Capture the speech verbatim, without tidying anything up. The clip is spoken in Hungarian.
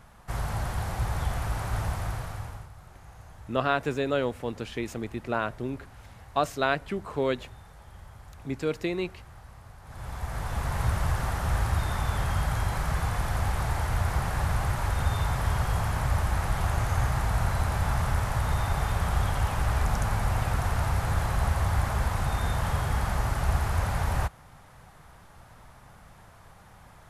Na hát ez egy nagyon fontos rész, amit itt látunk. Azt látjuk, hogy mi történik?